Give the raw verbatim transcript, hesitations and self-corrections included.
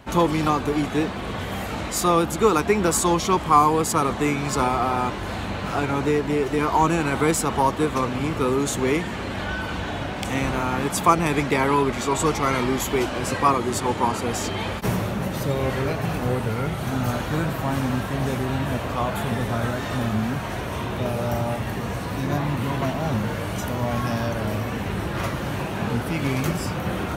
told me not to eat it. So it's good. I think the social power side of things, uh, uh, you know, they, they, they are on it and are very supportive of me to lose weight. And uh, it's fun having Daryl, which is also trying to lose weight as a part of this whole process. So they let me order, and I couldn't find anything that didn't have carbs from the direct menu. But uh, they let me grow my own. So I had uh, figurines.